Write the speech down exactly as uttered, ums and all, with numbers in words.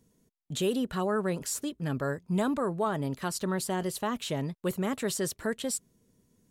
J D Power ranks Sleep Number number one in customer satisfaction with mattresses purchased